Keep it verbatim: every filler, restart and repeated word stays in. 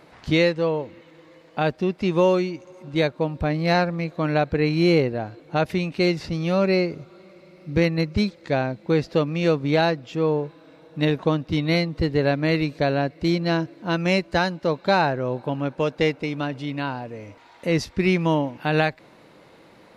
Chiedo a tutti voi di accompagnarmi con la preghiera affinché il Signore benedica questo mio viaggio nel continente dell'America Latina, a me tanto caro come potete immaginare. Esprimo alla